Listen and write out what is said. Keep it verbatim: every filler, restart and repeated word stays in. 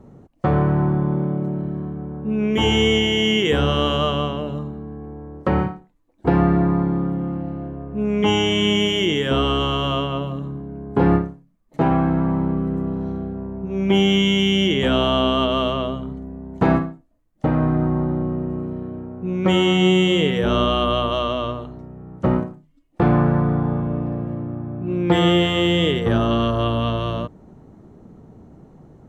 Mia, Mia, Mia, Mia, Mia.